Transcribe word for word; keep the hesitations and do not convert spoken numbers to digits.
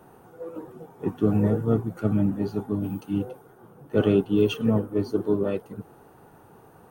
It will never become invisible; indeed, the radiation of visible light impedes it.